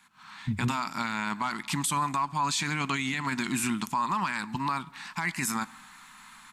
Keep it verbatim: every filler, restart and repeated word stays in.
Ya da e, kimse ona daha pahalı şeyler yiyordu, o yiyemedi, üzüldü falan ama yani bunlar herkesin